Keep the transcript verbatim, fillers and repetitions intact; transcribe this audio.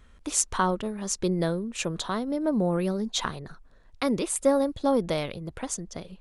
This powder has been known from time immemorial in China, and is still employed there in the present day.